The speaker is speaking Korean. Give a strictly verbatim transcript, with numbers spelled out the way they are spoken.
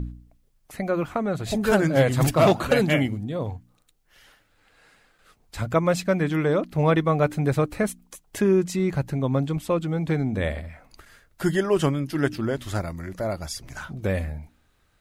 생각을 하면서 혹하는 네, 잠깐 혹하는 네. 중이군요. 잠깐만 시간 내줄래요? 동아리방 같은 데서 테스트지 같은 것만 좀 써주면 되는데. 그 길로 저는 쫄래쫄래 두 사람을 따라갔습니다. 네.